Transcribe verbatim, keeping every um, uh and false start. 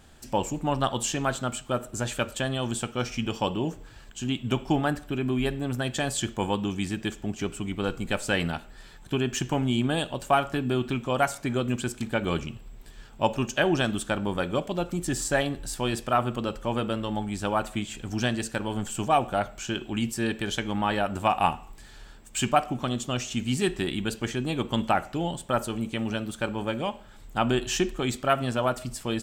W ten sposób można otrzymać na przykład zaświadczenie o wysokości dochodów, czyli dokument, który był jednym z najczęstszych powodów wizyty w punkcie obsługi podatnika w Sejnach, który, przypomnijmy, otwarty był tylko raz w tygodniu przez kilka godzin. Oprócz e-Urzędu Skarbowego, podatnicy z Sejn swoje sprawy podatkowe będą mogli załatwić w Urzędzie Skarbowym w Suwałkach przy ulicy pierwszego Maja dwa A. W przypadku konieczności wizyty i bezpośredniego kontaktu z pracownikiem Urzędu Skarbowego, aby szybko i sprawnie załatwić swoje